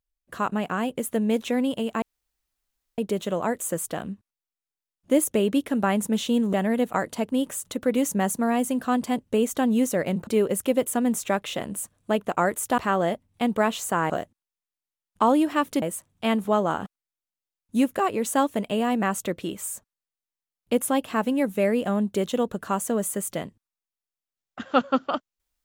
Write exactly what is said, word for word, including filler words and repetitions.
caught my eye is the Midjourney A I digital art system. This baby combines machine generative art techniques to produce mesmerizing content based on user input. Do is give it some instructions, like the art style, palette, and brush size. All you have to do is, and voila! You've got yourself an A I masterpiece. It's like having your very own digital Picasso assistant.